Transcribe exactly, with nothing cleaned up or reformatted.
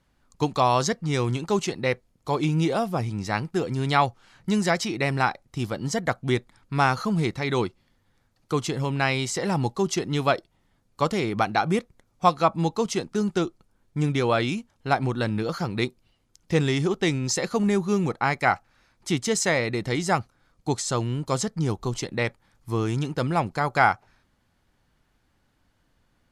Cũng có rất nhiều những câu chuyện đẹp, có ý nghĩa và hình dáng tựa như nhau, nhưng giá trị đem lại thì vẫn rất đặc biệt mà không hề thay đổi. Câu chuyện hôm nay sẽ là một câu chuyện như vậy. Có thể bạn đã biết hoặc gặp một câu chuyện tương tự, nhưng điều ấy lại một lần nữa khẳng định Thiên Lý Hữu Tình sẽ không nêu gương một ai cả, chỉ chia sẻ để thấy rằng cuộc sống có rất nhiều câu chuyện đẹp với những tấm lòng cao cả.